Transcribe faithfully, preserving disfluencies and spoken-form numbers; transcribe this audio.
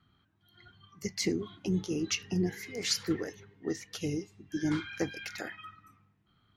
The two engage in a fierce duel, with Kay being the victor.